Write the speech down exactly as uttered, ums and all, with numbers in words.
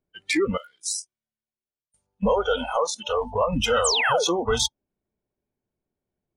tumors. Modern Hospital Guangzhou has over